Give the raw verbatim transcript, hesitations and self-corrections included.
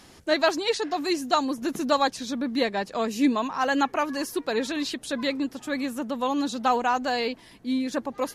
Najważniejsze to wyjść z domu, zdecydować się, żeby biegać, o, zimą, ale naprawdę jest super. Jeżeli się przebiegnie, to człowiek jest zadowolony, że dał radę i, i że po prostu